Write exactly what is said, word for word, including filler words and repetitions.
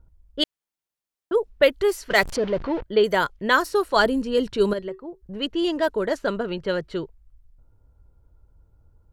ఈ పెట్రస్ ఫ్రాక్చర్లకు లేదా నాసోఫారింజియల్ ట్యూమర్లకు ద్వితీయంగా కూడా సంభవించవచ్చు.